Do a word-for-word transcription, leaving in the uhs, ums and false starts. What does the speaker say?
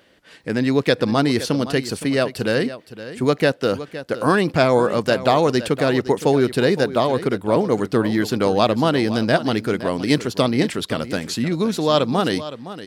And then you look at the money, if someone takes a fee out today, if you look at the, the earning power of that dollar they took out of your portfolio today, that dollar could have grown over thirty years into a lot of money, and then that money could have grown, the interest on the interest kind of thing. So you lose a lot of money